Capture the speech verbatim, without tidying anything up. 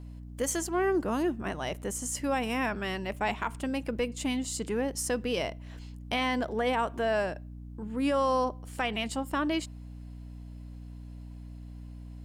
this is where I'm going with my life. This is who I am. And if I have to make a big change to do it, so be it. And lay out the real financial foundation.